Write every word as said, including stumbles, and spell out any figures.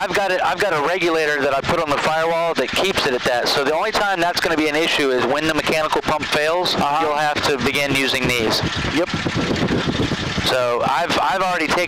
I've got it. I've got a regulator that I put on the firewall that keeps it at that. So the only time that's going to be an issue is when the mechanical pump fails. Uh-huh. You'll have to begin using these. Yep. So I've I've already taken